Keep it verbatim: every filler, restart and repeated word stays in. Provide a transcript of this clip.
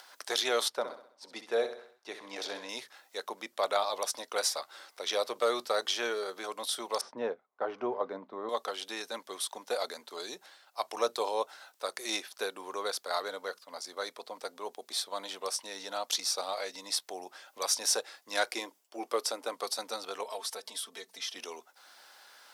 kteří rosteme. Zbytek těch měřených jakoby padá a vlastně klesá. Takže já to beru tak, že vyhodnocuju vlastně každou agenturu a každý ten průzkum té agentury a podle toho tak i v té důvodové zprávě, nebo jak to nazývají, potom tak bylo popisované, že vlastně jediná přísaha a jediný spolu vlastně se nějakým půl procentem, procentem zvedlo a ostatní subjekty šly dolů.